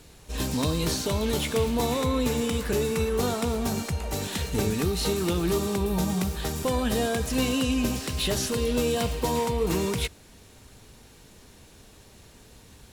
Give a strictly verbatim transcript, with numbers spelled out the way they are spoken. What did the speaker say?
Моє сонечко, мої крила, дивлюсь і ловлю погляд твій, щасливий я поруч.